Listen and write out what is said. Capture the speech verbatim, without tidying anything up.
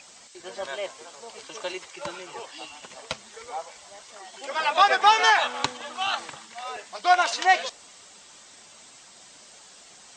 Τους καλύπτει και τον ήλιο. Πάμε, πάμε! Αντώνα, συνέχισε!